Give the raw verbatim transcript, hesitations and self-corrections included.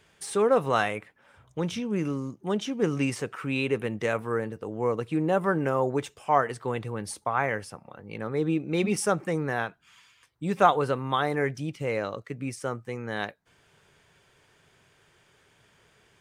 Sort of like once you rel once you release a creative endeavor into the world, like, you never know which part is going to inspire someone, you know? Maybe maybe something that you thought was a minor detail could be something that